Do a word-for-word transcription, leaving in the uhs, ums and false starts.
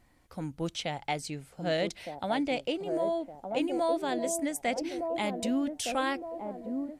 kombucha, as you've heard. I wonder any more, any more of our listeners that uh, do try